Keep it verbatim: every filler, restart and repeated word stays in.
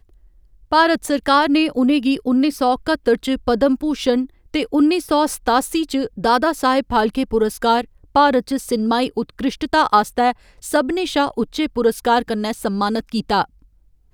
भारत सरकार ने उ'नें गी उन्नी सौ कत्तर च पद्म भूषण ते उन्नी सौ सतासी च दादा साहब फाल्के पुरस्कार, भारत च सिनमाई उत्कृश्टता आस्तै सभनें शा उच्चे पुरस्कार कन्नै सम्मानत कीता।